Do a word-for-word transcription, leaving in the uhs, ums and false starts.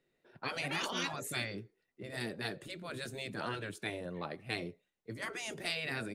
I mean, that's what I would say. That, that people just need to understand, like, hey, if you're being paid as a